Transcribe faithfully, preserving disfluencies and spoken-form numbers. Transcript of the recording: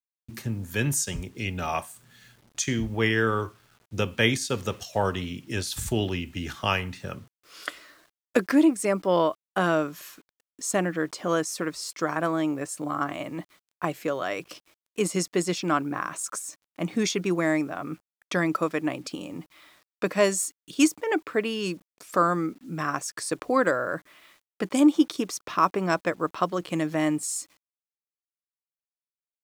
convincing enough to where the base of the party is fully behind him. A good example of Senator Tillis sort of straddling this line, I feel like, is his position on masks and who should be wearing them during COVID nineteen. Because he's been a pretty firm mask supporter, but then he keeps popping up at Republican events